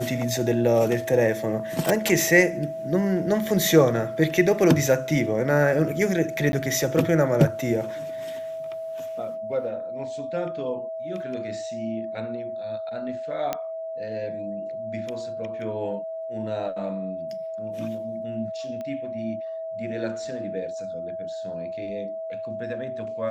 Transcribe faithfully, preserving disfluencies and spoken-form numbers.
l'utilizzo del, del telefono, anche se non, non funziona, perché dopo lo disattivo. È una, è un- io cre- credo che sia proprio una malattia. Ma guarda, non soltanto, io credo che sì, anni, a- anni fa ehm, vi fosse proprio una, um, un, un- un- un tipo di, di relazione diversa tra le persone che è completamente o quasi